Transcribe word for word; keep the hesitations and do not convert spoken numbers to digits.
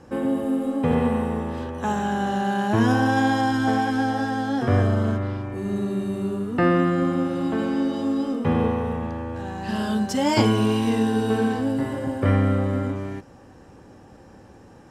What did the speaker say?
How dare you?